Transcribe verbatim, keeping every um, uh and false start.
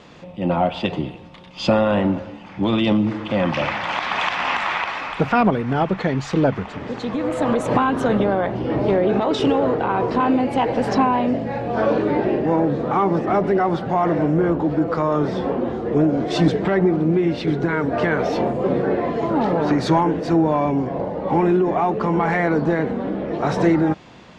in our city. Signed, William Campbell. The family now became celebrities. Would you give us some response on your your emotional uh, comments at this time? Well, I was I think I was part of a miracle because when she was pregnant with me, she was dying with cancer. Oh. See, so I'm so um only little outcome I had of that, I stayed in.